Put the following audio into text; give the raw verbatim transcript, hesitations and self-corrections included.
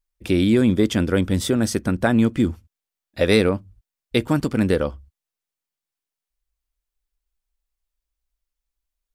Che io invece andrò in pensione a settanta anni o più. È vero? E quanto prenderò?